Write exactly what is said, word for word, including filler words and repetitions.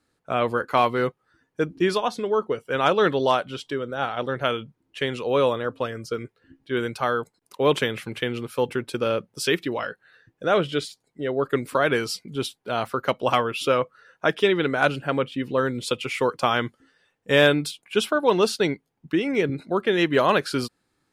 uh, over at Kavu. It, he's awesome to work with, and I learned a lot just doing that. I learned how to change the oil on airplanes and do an entire oil change from changing the filter to the, the safety wire. And that was just, you know, working Fridays just uh, for a couple hours. So I can't even imagine how much you've learned in such a short time. And just for everyone listening, being in working in avionics is